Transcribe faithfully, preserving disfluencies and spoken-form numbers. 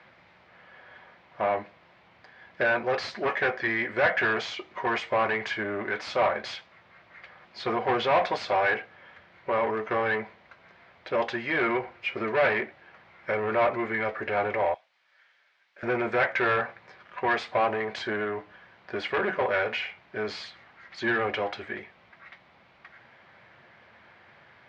Um, and let's look at the vectors corresponding to its sides. So the horizontal side, well, we're going delta u to the right, and we're not moving up or down at all. And then the vector corresponding to this vertical edge is zero delta v.